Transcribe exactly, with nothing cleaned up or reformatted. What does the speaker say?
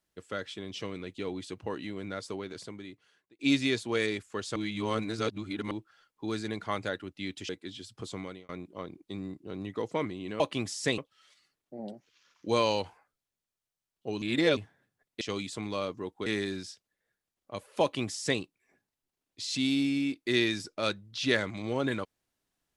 affection and showing like, yo, we support you. And that's the way that somebody, the easiest way for somebody who isn't in contact with you to like is just put some money on on in on your GoFundMe, you know, fucking saint. Mm. Well, Olivia, show you some love real quick, is a fucking saint. She is a gem, one in a